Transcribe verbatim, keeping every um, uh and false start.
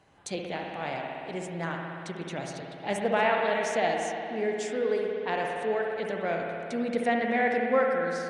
take that buyout. It is not to be trusted. As the buyout letter says, we are truly at a fork in the road. Do we defend American workers,